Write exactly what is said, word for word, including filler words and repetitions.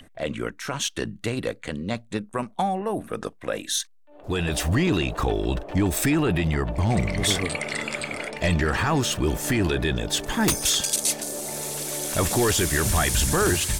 and your trusted data connected from all over the place. When it's really cold, you'll feel it in your bones, and your house will feel it in its pipes. Of course, if your pipes burst,